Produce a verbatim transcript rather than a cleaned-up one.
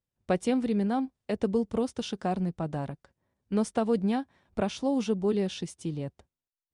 По тем временам это был просто шикарный подарок. Но с того дня прошло уже более шести лет.